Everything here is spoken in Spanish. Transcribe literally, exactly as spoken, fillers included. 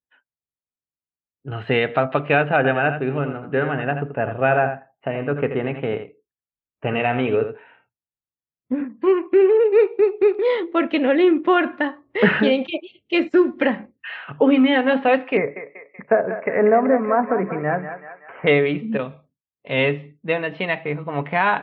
No sé, ¿para qué vas a llamar a tu hijo no? De una manera súper rara, sabiendo que tiene que tener amigos? Porque no le importa. Quieren que, que sufra. Uy, mira, no, ¿sabes qué? ¿Sabes qué? El nombre más original que he visto es de una china que dijo como que, ah,